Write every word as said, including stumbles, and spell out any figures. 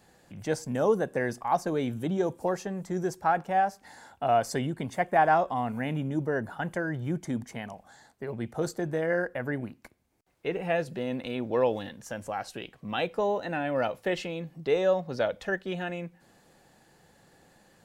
Just know that there's also a video portion to this podcast, uh, so you can check that out on Randy Newberg Hunter YouTube channel. They will be posted there every week. It has been a whirlwind since last week. Michael and I were out fishing. Dale was out turkey hunting.